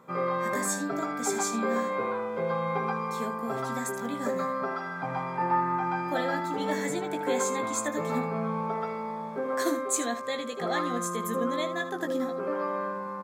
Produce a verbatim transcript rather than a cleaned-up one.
私にとって写真は記憶を引き出すトリガーなの。これは君が初めて悔し泣きした時の、こっちは二人で川に落ちてずぶ濡れになった時の